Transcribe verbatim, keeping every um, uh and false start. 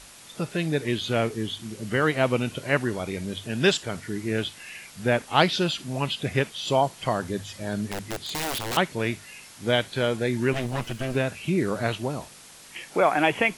The thing that is uh, is very evident to everybody in this in this country is that ISIS wants to hit soft targets, and it seems likely that uh, they really want to do that here as well. Well, and I think